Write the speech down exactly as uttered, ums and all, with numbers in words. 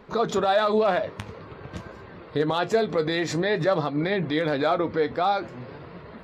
का चुराया हुआ है। हिमाचल प्रदेश में जब हमने डेढ़ हजार रुपए का